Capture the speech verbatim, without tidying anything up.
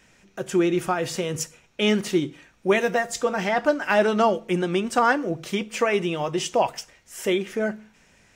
to eighty-five cents entry. Whether that's going to happen, I don't know. In the meantime, we'll keep trading all the stocks. Safer